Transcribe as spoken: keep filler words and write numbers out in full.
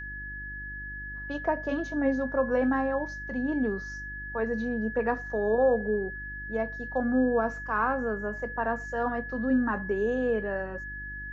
Fica quente, mas o problema é os trilhos, coisa de, de pegar fogo. E aqui, como as casas, a separação é tudo em madeiras,